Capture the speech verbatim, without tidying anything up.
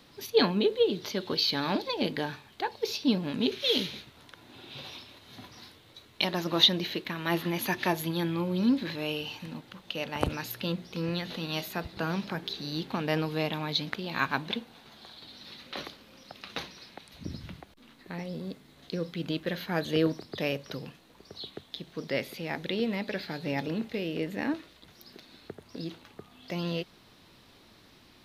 Ciúme, Vi, do seu colchão, nega? Tá com ciúme, Vi? Elas gostam de ficar mais nessa casinha no inverno, porque ela é mais quentinha, tem essa tampa aqui. Quando é no verão a gente abre. Aí eu pedi pra fazer o teto que pudesse abrir, né, pra fazer a limpeza. E tem